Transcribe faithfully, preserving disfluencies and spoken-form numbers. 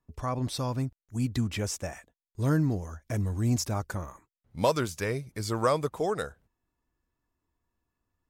Problem solving, we do just that. Learn more at marines dot com. Mother's Day is around the corner.